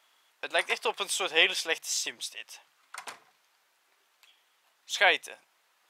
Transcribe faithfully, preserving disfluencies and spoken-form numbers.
Het lijkt echt op een soort hele slechte Sims dit. Schijten.